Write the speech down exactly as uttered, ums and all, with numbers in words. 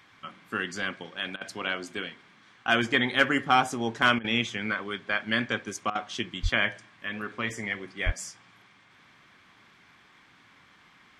for example, and that's what I was doing. I was getting every possible combination that would that meant that this box should be checked and replacing it with yes.